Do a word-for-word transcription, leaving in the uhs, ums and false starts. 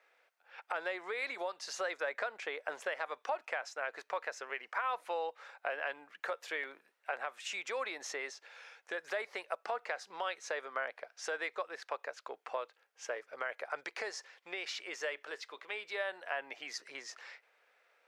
And they really want to save their country, and they have a podcast now, because podcasts are really powerful and, and cut through and have huge audiences, that they think a podcast might save America. So they've got this podcast called Pod Save America. And because Nish is a political comedian and he's he's